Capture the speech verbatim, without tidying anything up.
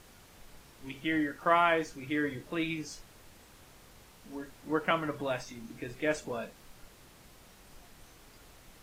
We hear your cries. We hear your pleas. We're, we're coming to bless you because guess what?